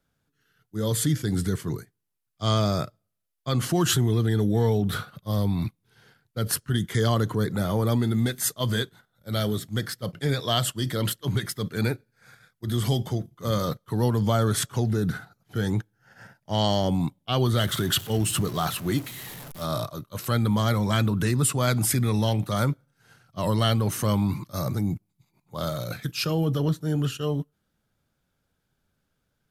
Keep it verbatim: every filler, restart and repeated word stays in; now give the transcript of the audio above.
We all see things differently. Uh, unfortunately, we're living in a world um, that's pretty chaotic right now, and I'm in the midst of it, and I was mixed up in it last week, and I'm still mixed up in it with this whole co- uh, coronavirus COVID thing. Um, I was actually exposed to it last week. Uh, a, a friend of mine, Orlando Davis, who I hadn't seen in a long time, uh, Orlando from, uh, I think, uh, Hit Show, that was the name of the show?